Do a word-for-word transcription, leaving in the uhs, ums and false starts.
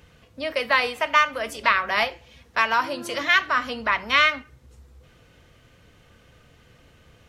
Như cái giày sandal vừa chị bảo đấy. Và nó hình chữ H và hình bản ngang.